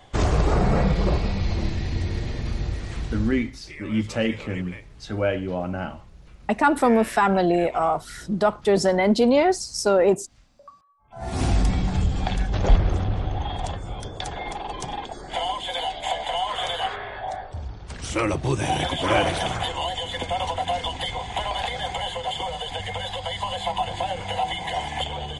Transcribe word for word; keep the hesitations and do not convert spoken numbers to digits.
The route that you've taken to where you are now? I come from a family of doctors and engineers, so it's... Solo pude recuperar esto.